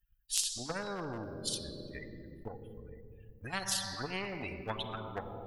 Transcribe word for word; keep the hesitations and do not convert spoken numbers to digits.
"Slow," said Dick thoughtfully. "That's really what I want.